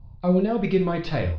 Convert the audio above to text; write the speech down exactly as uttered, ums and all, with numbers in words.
I will now begin my tale.